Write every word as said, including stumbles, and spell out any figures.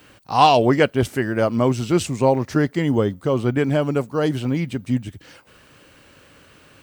Oh, we got this figured out, Moses. This was all a trick anyway, because they didn't have enough graves in Egypt. You